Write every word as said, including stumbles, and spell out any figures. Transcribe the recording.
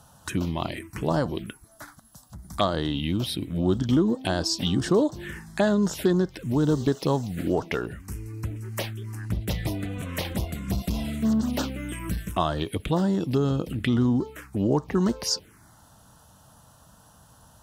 to my plywood. I use wood glue as usual and thin it with a bit of water. I apply the glue water mix